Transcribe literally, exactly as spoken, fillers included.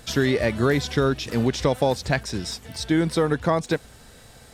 at Grace Church in Wichita Falls, Texas. Students are under constant